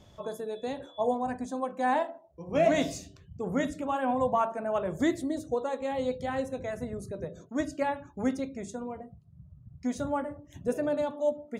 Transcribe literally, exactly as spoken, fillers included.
कैसे देते हैं, और वो हमारा क्वेश्चन वर्ड क्या है, विच। तो विच के बारे में हम लोग बात करने वाले हैं। विच मीन्स होता क्या है, ये क्या है, इसका कैसे यूज करते हैं। विच क्या है, विच एक क्वेश्चन वर्ड है, क्वेश्चन वर्ड है। जैसे मैंने आपको